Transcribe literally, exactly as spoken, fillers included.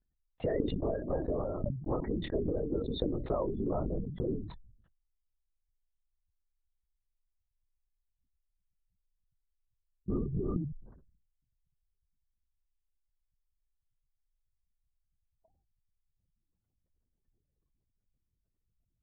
que a gente pode fazer uma, uma crítica grande ao sistema de saúde lá no país. Uhum.